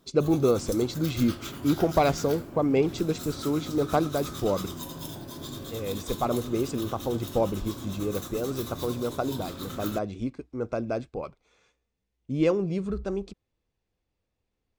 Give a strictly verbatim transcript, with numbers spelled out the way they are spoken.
da abundância, a mente dos ricos, em comparação com a mente das pessoas de mentalidade pobre. É, ele separa muito bem isso, ele não está falando de pobre, rico, de dinheiro apenas, ele está falando de mentalidade, mentalidade rica e mentalidade pobre. E é um livro também que